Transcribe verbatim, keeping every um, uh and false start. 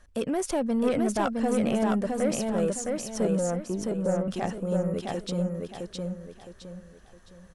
It must have been written about Cousin Anne in the first place, said Morphy, said Kathleen in the kitchen.